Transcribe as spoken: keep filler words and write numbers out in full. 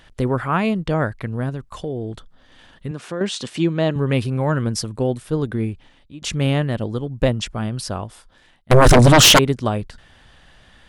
They were high and dark and rather cold. In the first, a few men were making ornaments of gold filigree, each man at a little bench by himself, and with a little shaded light.